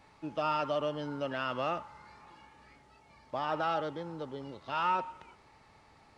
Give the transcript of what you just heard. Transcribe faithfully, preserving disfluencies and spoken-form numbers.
तादरविंद नाम पादारविंद विमुखात